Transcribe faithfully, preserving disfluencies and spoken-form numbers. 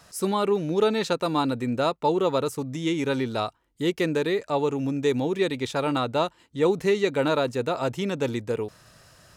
ಸುಮಾರು ಮೂರನೇ ಶತಮಾನದಿಂದ ಪೌರವರ ಸುದ್ದಿಯೇ ಇರಲಿಲ್ಲ, ಏಕೆಂದರೆ ಅವರು ಮುಂದೆ ಮೌರ್ಯರಿಗೆ ಶರಣಾದ ಯೌಧೇಯ ಗಣರಾಜ್ಯದ ಅಧೀನದಲ್ಲಿದ್ದರು.